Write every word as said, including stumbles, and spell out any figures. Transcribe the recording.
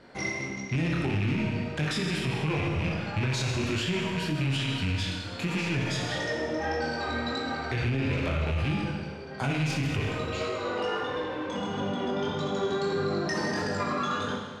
Μια εκπομπή ταξίδι στον χρόνο μέσα από τους ήχους της μουσικής και τις λέξεις. Ευνέδια παραγωγή, Άγιος Τικτόρος.